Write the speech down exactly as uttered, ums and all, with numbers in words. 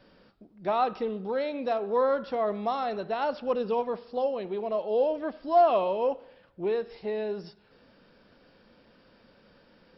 God can bring that word to our mind, that that's what is overflowing. We want to overflow with His